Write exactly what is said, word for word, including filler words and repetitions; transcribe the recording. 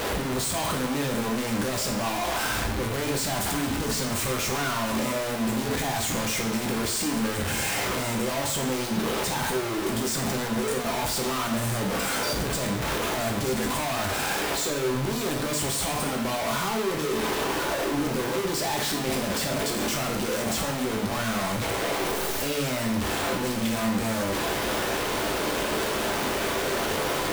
we was talking a minute ago, me and Gus, about the Raiders have three picks in the first round, and they need a pass rusher, they need a receiver, and they also need tackle, get something within the offensive line to help protect uh, David Carr. So me and Gus was talking about how would it, would the Raiders actually make an attempt to try to get Antonio Brown and Le'Veon Bell?